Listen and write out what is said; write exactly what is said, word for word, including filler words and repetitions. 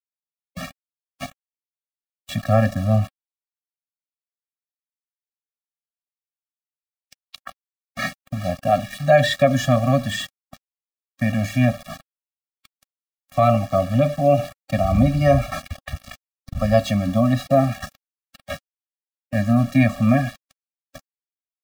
Ce carete, da. Εντάξει, κάποιους αγρότες περιοχή πάνω μου τα βλέπω, κεραμίδια, παλιά τσεμεντόλιστα. Εδώ τι έχουμε,